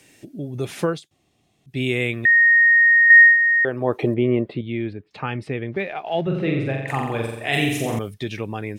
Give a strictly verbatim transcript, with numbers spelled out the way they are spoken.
The first being and more convenient to use, it's time saving, all the things that come with any form of digital money.